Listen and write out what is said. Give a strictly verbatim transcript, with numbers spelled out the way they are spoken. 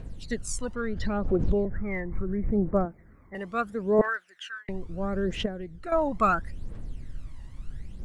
stood Slippery Top with both hands, releasing Buck, and above the roar of the churning water shouted, "Go, Buck!"